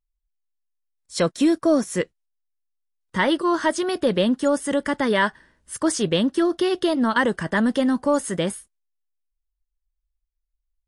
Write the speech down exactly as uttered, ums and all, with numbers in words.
初級コース。タイ語を初めて勉強する方や、少し勉強経験のある方向けのコースです。